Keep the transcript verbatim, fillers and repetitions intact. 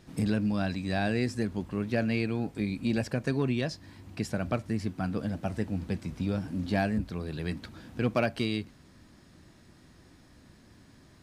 en las modalidades del folclore llanero eh, y las categorías que estarán participando en la parte competitiva ya dentro del evento. Pero para que